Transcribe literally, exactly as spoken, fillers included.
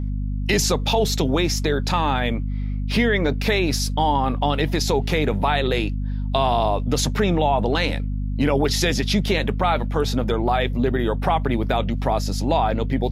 is supposed to waste their time hearing a case on, on if it's okay to violate uh, the supreme law of the land, you know, which says that you can't deprive a person of their life, liberty, or property without due process of law. I know people